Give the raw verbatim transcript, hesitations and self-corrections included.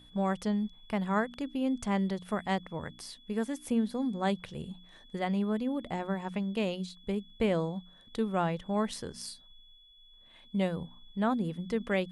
Morton can hardly be intended for Edwards, because it seems unlikely that anybody would ever have engaged Big Bill to ride horses. No, not even to break